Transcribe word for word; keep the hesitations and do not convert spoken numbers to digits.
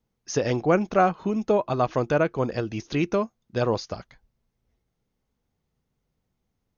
Se encuentra junto a la frontera con el distrito de Rostock.